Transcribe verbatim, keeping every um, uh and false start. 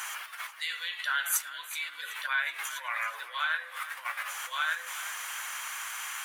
They went on smoking the pipe for a while, for a while.